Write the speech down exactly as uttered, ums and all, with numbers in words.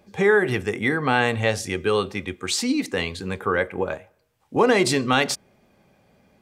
Imperative that your mind has the ability to perceive things in the correct way. One agent might